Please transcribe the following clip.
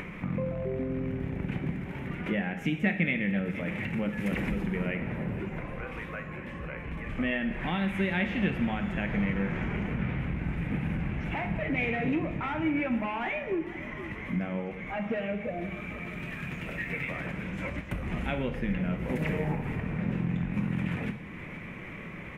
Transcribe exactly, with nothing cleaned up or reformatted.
Yeah, see, Tekinator knows like what what it's supposed to be like. Man, honestly, I should just mod Tekinator. Tekinator, you out of your mind? No. Okay, okay. I will soon enough. Okay.